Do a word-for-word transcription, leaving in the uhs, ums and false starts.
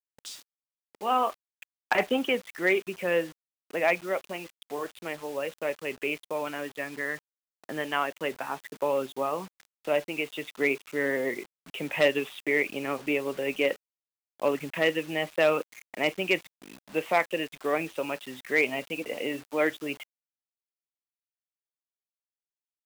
Well, I think it's great because, like, I grew up playing sports my whole life, so I played baseball when I was younger, and then now I play basketball as well. So I think it's just great for competitive spirit, you know, be able to get all the competitiveness out. And I think it's the fact that it's growing so much is great, and I think it is largely